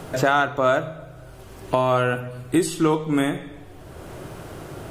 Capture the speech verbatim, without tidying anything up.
चार पर, और इस श्लोक में